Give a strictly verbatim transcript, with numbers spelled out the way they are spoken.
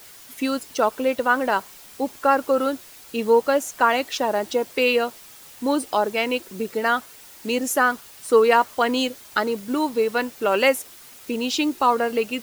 fuse chocolate वांगडा, उपकार करून इव्होकस काळे क्षाराचें पेय, मूझ ऑर्गेनिक भिकणा, मिरसांग, सोया पनीर आनी blue heaven flawless finishing powder लेगीत